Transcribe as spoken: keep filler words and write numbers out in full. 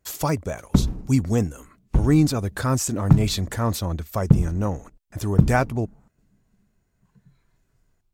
Fight battles. We win them. Marines are the constant our nation counts on to fight the unknown. And through adaptable